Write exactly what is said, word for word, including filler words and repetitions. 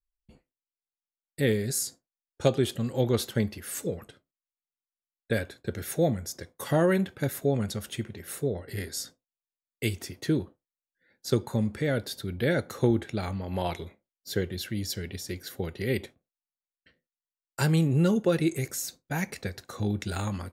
is published on August twenty-fourth, that the performance, the current performance of G P T four is eighty-two. So compared to their CodeLlama model, thirty-three, thirty-six, forty-eight, I mean, nobody expected CodeLlama